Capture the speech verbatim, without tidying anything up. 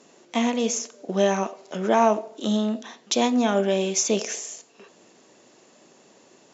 Alice will arrive in January sixth.